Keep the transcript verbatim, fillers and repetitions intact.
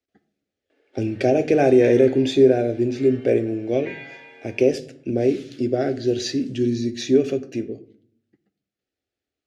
Encara que l'àrea era considerada dins l'Imperi Mongol, aquest mai hi va exercir jurisdicció efectiva.